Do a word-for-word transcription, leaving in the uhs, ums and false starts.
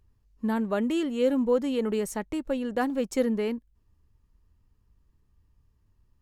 நான் வண்டியில் ஏறும்போது என்னுடைய சட்டைப் பையில் தான் வைச்சிருந்தேன்.